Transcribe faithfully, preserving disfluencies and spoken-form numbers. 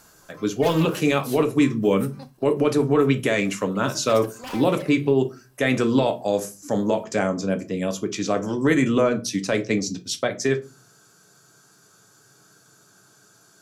It was one looking at what have we won, what what do, what have we gained from that. So a lot of people gained a lot of from lockdowns and everything else, which is I've really learned to take things into perspective.